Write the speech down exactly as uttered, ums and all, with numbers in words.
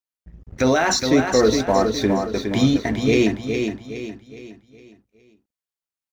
The last two correspond to the B and A.